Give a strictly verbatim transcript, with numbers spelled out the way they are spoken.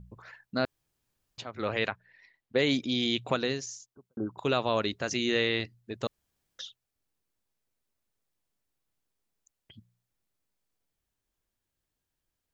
No, mucha flojera. Ve, y, y ¿cuál es tu película favorita así de, de todo?